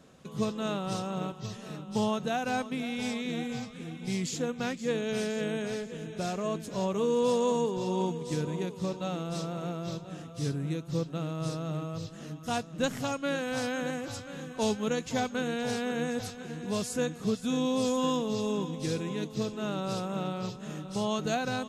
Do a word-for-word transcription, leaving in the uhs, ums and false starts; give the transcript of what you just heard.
کنم مادرمی میشه مگه برات آروم گریه کنم گریه کنم قد خمت عمر کمت واسه کدوم گریه کنم مادرمی